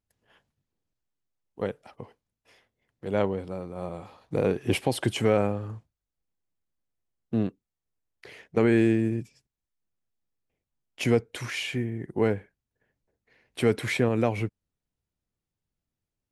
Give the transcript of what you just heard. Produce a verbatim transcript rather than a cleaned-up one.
Ouais, ah ouais. Mais là, ouais, là, là, là, et je pense que tu vas. Hmm. Non mais tu vas toucher, ouais, tu vas toucher un large.